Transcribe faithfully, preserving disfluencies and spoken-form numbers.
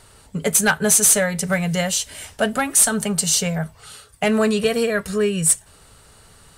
It's not necessary to bring a dish, but bring something to share. And when you get here, please